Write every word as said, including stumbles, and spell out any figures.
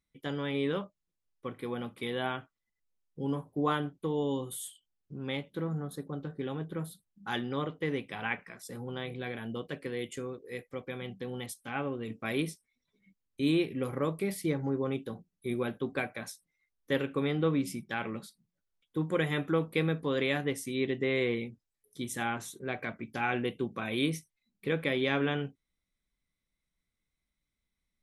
Esta no he ido porque, bueno, queda unos cuantos metros, no sé cuántos kilómetros, al norte de Caracas. Es una isla grandota que de hecho es propiamente un estado del país. Y Los Roques sí es muy bonito, igual Tucacas. Te recomiendo visitarlos. Tú, por ejemplo, ¿qué me podrías decir de quizás la capital de tu país? Creo que ahí hablan